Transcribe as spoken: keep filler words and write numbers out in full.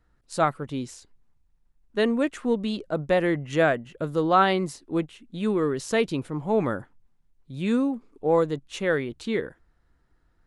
Socrates: Then which will be a better judge of the lines which you were reciting from Homer, you or the charioteer?